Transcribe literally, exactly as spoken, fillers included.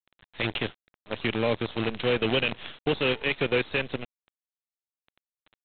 Thank you. I hope Lagos will enjoy the win and also echo those sentiments.